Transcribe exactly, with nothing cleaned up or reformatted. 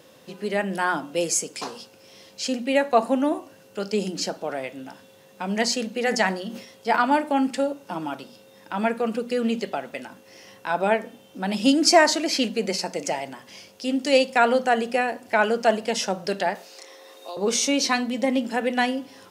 শিল্পীরা না, বেসিকলি শিল্পীরা কখনো প্রতিহিংসা পরায়ণ না। আমরা শিল্পীরা জানি যে আমার কণ্ঠ আমারই, আমার কণ্ঠ কেউ নিতে পারবে না। আবার মানে হিংসা আসলে শিল্পীদের সাথে যায় না। কিন্তু এই কালো তালিকা কালো তালিকা শব্দটা অবশ্যই সাংবিধানিকভাবে নাই,